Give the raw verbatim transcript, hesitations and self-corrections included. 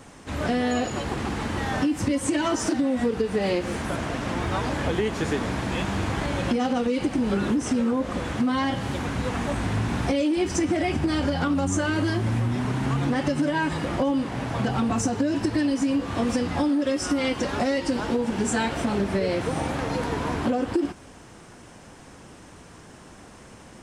Uh, iets speciaals te doen voor de vijf. Een liedje zingen. Ja, dat weet ik niet. Misschien ook. Maar hij heeft zich gericht naar de ambassade met de vraag om de ambassadeur te kunnen zien, om zijn ongerustheid te uiten over de zaak van de vijf. Alors,